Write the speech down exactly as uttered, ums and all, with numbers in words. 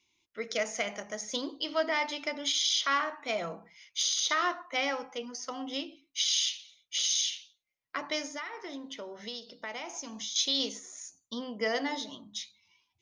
Porque a seta tá assim. E vou dar a dica do chapéu. Chapéu tem o som de sh, sh. Apesar da gente ouvir que parece um X, engana a gente.